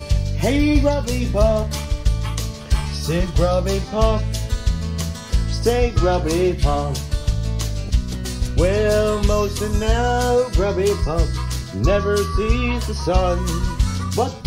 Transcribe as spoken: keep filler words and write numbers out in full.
Hey Grubby Pup, stay Grubby Pup, stay Grubby Pup. Well, most of now Grubby Pup never sees the sun, but